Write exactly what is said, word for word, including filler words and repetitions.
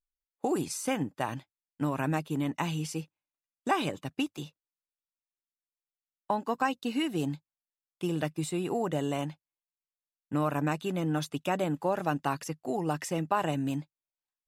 Hui sentään, Noora Mäkinen ähisi. Läheltä piti. Onko kaikki hyvin? Tilda kysyi uudelleen. Noora Mäkinen nosti käden korvan taakse kuullakseen paremmin.